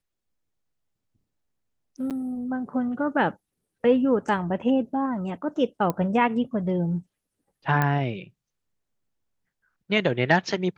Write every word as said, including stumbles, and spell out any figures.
อืมบางคนก็แบบไปอยู่ต่างประเทศบ้างเนี่ยก็ติดต่อกันยากยิ่งกว่าเดิมใช่เนี่ยเดี๋ยวนี้นะจะมี